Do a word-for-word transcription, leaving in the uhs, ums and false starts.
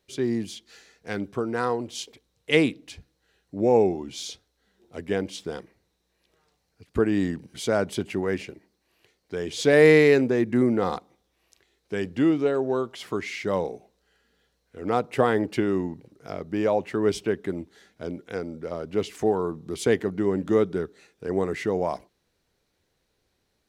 and pronounced eight woes against them. It's a pretty sad situation. They say and they do not. They do their works for show. They're not trying to uh, be altruistic and and and uh, just for the sake of doing good. They they want to show off.